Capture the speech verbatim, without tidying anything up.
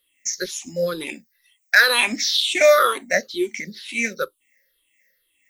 this morning. And I'm sure that you can feel the